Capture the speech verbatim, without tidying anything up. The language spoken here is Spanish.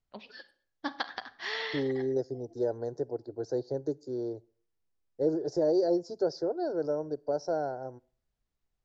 Sí, definitivamente, porque pues hay gente que, eh, o sea, hay, hay situaciones, ¿verdad? Donde pasa